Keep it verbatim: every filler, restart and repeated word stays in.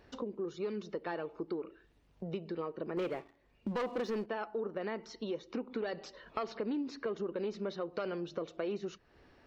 conclusions de cara al futur. Dit d'una altra manera, vol presentar ordenats i estructurats els camins que els organismes autònoms dels països